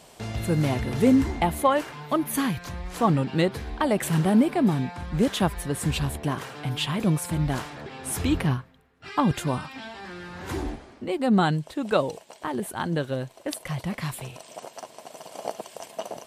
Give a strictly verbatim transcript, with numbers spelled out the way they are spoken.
Für mehr Gewinn, Erfolg und Zeit. Von und mit Alexander Niggemann, Wirtschaftswissenschaftler, Entscheidungsfinder, Speaker, Autor. Niggemann to go. Alles andere ist kalter Kaffee.